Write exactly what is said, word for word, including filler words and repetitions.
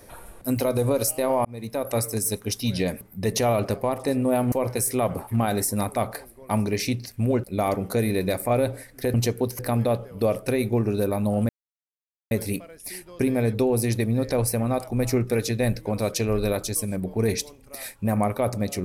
Într-adevăr, Steaua a meritat astăzi să câștige. De cealaltă parte, noi am foarte slab, mai ales în atac. Am greșit mult la aruncările de afară. Cred că început că am dat doar trei goluri de la nouă metri. Primele douăzeci de minute au semănat cu meciul precedent contra celor de la C S M București. Ne-a marcat meciul